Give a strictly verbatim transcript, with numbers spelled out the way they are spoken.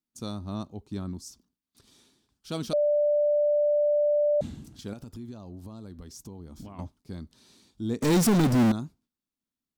צא האוקיינוס. עכשיו נשאל... שאלת הטריוויה האהובה עליי בהיסטוריה. וואו. כן. לאיזו מדינה